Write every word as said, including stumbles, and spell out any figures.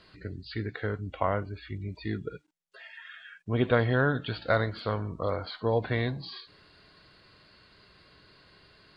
You can see the code in pods if you need to, but when we get down here, just adding some uh, scroll panes.